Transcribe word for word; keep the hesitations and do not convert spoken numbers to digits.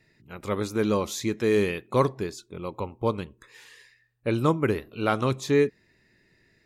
a través de los siete cortes que lo componen. El nombre, La Noche,